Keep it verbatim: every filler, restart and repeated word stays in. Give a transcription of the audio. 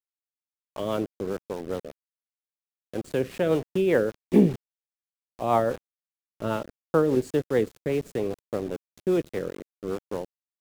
on peripheral rhythm. And so shown here are uh, per luciferase tracings from the pituitary peripheral